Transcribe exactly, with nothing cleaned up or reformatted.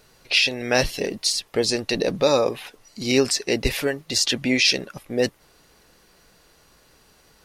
Selection methods presented above yields a different distribution of mid